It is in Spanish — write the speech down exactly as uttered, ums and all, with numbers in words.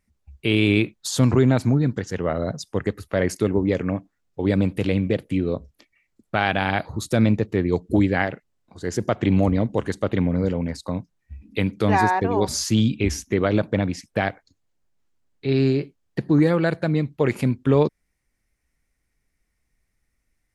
Eh, son ruinas muy bien preservadas porque pues para esto el gobierno obviamente le ha invertido para justamente, te digo, cuidar, o sea, ese patrimonio, porque es patrimonio de la UNESCO. Entonces, te digo, Claro. sí, este, vale la pena visitar. Eh, te pudiera hablar también, por ejemplo,